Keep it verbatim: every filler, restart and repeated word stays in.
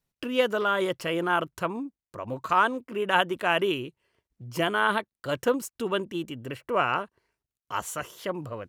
राष्ट्रियदलाय चयनार्थं प्रमुखान् क्रीडाधिकारी जनाः कथं स्तुवन्तीति दृष्ट्वा असह्यं भवति।